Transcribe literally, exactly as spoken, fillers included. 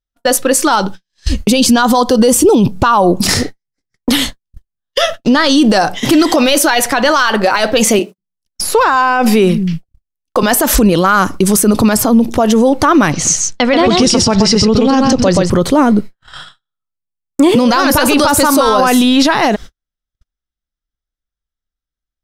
desce por esse lado. Gente, na volta eu desci num pau. Na ida, que no começo a escada é larga. Aí eu pensei, suave. Começa a funilar e você não começa, não pode voltar mais. É verdade. Porque você pode descer pro outro lado. Você pode descer pro outro lado. Não dá, mas se alguém passar mal ali, já era.